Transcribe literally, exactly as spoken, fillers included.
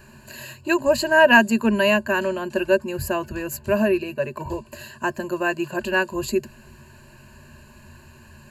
यो घोषणा राज्यको नयाँ कानून अन्तर्गत न्यू साउथ वेल्स प्रहरीले गरेको हो। आतंकवादी घटना घोषित